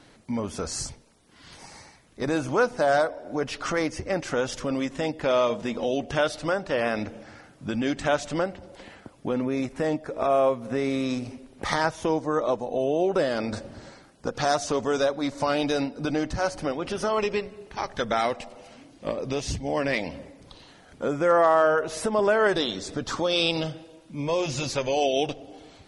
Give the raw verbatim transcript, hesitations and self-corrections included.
Moses. It is with that which creates interest when we think of the Old Testament and the New Testament, when we think of the Passover of old and the Passover that we find in the New Testament, which has already been talked about uh, this morning. There are similarities between Moses of old